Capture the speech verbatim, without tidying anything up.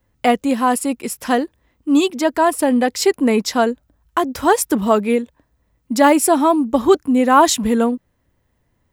ऐतिहासिक स्थल नीक जकाँ संरक्षित नहि छल आ ध्वस्त भऽ गेल, जाहिसँ हम बहुत निराश भेलहुँ।